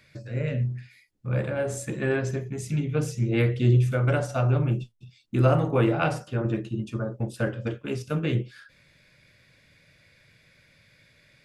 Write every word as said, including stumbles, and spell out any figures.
velho, eu era, se- era sempre nesse nível assim. E aqui a gente foi abraçado realmente. E lá no Goiás, que é onde aqui a gente vai com certa frequência também,